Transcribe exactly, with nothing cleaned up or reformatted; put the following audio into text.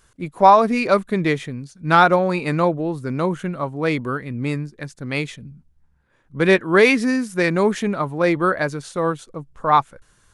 Equality of conditions not only ennobles the notion of labor in men's estimation, but it raises the notion of labor as a source of profit.